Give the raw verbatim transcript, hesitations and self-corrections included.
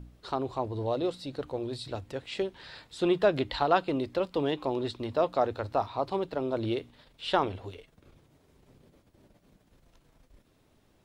खानू खां बुधवाले और सीकर कांग्रेस जिला अध्यक्ष सुनीता गिठाला के नेतृत्व में कांग्रेस नेता और कार्यकर्ता हाथों में तिरंगा लिए शामिल हुए।